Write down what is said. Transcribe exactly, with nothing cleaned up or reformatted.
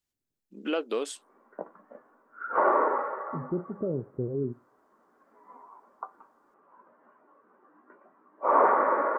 Las dos. ¿En qué época de